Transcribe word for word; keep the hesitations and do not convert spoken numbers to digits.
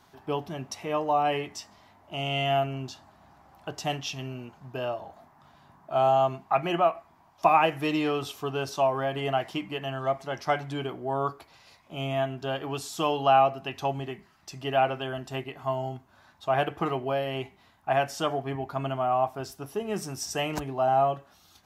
built-in tail light, and attention bell. Um, I've made about five videos for this already, and I keep getting interrupted. I tried to do it at work, and uh, it was so loud that they told me to, to get out of there and take it home. So I had to put it away. I had several people come into my office. The thing is insanely loud.